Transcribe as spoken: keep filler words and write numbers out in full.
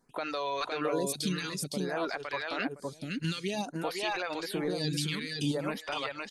Cuando, cuando la esquina, la esquina al, al, portón, al portón, no había, no había a dónde subir al niño y ya no estaba.